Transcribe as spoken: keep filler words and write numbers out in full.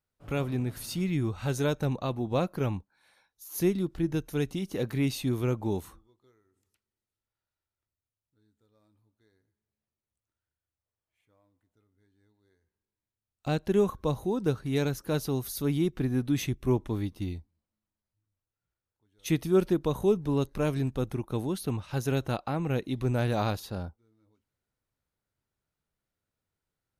отправленных в Сирию Хазратом Абу Бакром с целью предотвратить агрессию врагов. О трех походах я рассказывал в своей предыдущей проповеди. Четвертый поход был отправлен под руководством Хазрата Амра ибн аль-Аса.